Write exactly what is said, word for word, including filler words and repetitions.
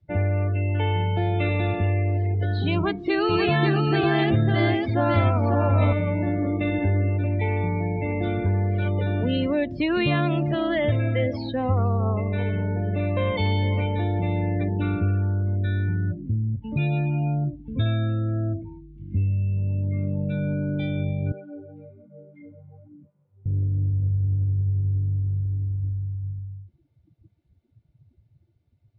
You were too young to listen, so we were too young to lift this show.